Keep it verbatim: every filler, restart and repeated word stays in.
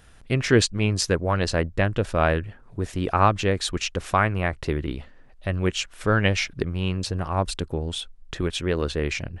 Interest means that one is identified with the objects which define the activity and which furnish the means and obstacles to its realization.